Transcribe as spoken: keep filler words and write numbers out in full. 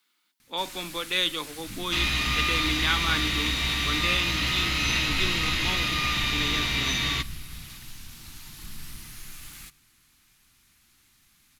o pomboɗejo koko ɓooyi e nde mi ñamani ɗum ko nde jinnu mawdu ina yaltina